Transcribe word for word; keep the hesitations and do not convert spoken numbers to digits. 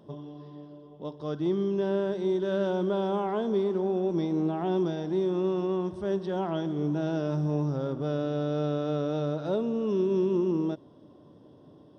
وقدمنا إلى ما عملوا من عمل فجعلناه هباء